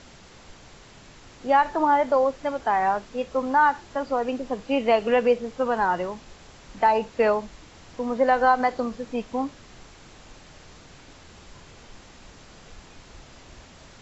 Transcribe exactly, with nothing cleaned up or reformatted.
यार तुम्हारे दोस्त ने बताया कि तुम ना आजकल सोयाबीन की सब्जी रेगुलर बेसिस पे बना रहे हो, डाइट पे हो। तो मुझे लगा मैं तुमसे सीखूं।